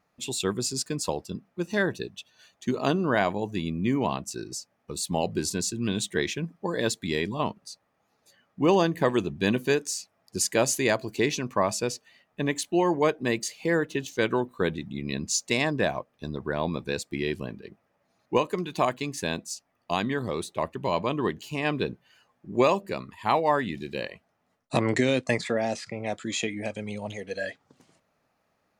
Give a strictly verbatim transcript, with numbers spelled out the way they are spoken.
financial services consultant with Heritage to unravel the nuances of Small Business Administration or S B A loans. We'll uncover the benefits, discuss the application process, and explore what makes Heritage Federal Credit Union stand out in the realm of S B A lending. Welcome to Talking Sense. I'm your host, Doctor Bob Underwood. Camden, welcome. How are you today? I'm good. Thanks for asking. I appreciate you having me on here today.